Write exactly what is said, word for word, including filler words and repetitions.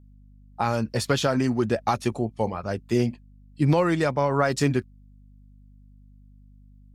And especially with the article format, I think it's not really about writing the